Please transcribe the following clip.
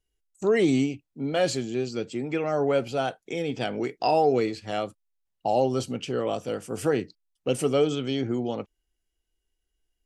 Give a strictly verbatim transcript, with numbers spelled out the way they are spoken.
free messages that you can get on our website anytime. We always have all this material out there for free. But for those of you who want to